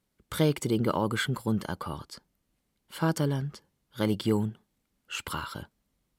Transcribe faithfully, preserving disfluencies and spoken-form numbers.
prägte den georgischen Grundakkord: Vaterland, Religion, Sprache.